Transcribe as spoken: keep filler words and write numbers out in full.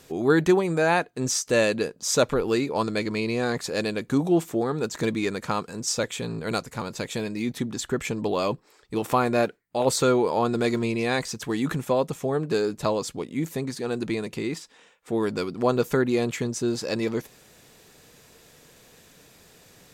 We're doing that instead separately on the Megamaniacs and in a Google form that's going to be in the comments section, or not the comment section, in the YouTube description below. You'll find that also on the Megamaniacs. It's where you can fill out the form to tell us what you think is going to be in the case for the one to thirty entrances and the other th-